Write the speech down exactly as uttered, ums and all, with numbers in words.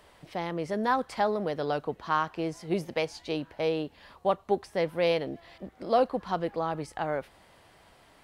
families, and they'll tell them where the local park is, who's the best G P, what books they've read, and local public libraries are a